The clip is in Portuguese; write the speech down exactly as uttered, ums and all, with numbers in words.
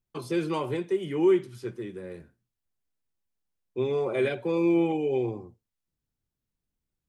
novecentos e noventa e oito, para você ter ideia. Com, ela é com o